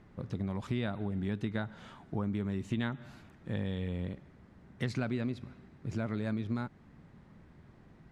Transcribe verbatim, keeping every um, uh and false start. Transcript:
tecnología o en bioética o en biomedicina, eh, es la vida misma, es la realidad misma.